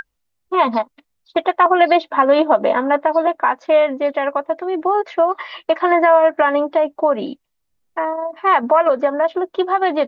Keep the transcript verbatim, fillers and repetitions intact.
হ্যাঁ, হ্যাঁ, সেটা তাহলে বেশ ভালোই হবে। আমরা তাহলে কাছের যেটার কথা তুমি বলছো এখানে যাওয়ার প্ল্যানিংটাই করি। আহ হ্যাঁ, বলো যে আমরা আসলে কিভাবে যেতে